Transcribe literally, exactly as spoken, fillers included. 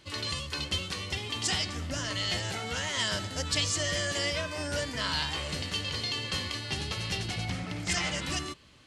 Take a running around, chasing every night.